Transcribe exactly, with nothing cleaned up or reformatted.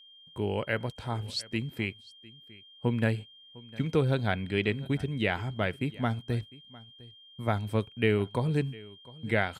của Epoch Times tiếng Việt. Hôm nay, chúng tôi hân hạnh gửi đến quý thính giả bài viết mang tên Vạn vật đều có linh, gà